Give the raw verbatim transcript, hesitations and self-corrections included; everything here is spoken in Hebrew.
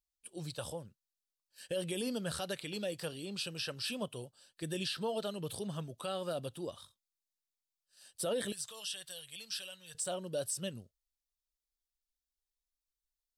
וביטחון. הרגלים הם אחד הכלים העיקריים שמשמשים אותו כדי לשמור אותנו בתחום המוכר והבטוח. צריך לזכור שאת ההרגלים שלנו יצרנו בעצמנו.